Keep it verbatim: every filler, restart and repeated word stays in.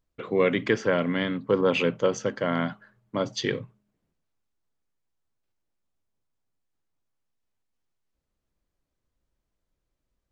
jugar y que se armen pues las retas acá más chido.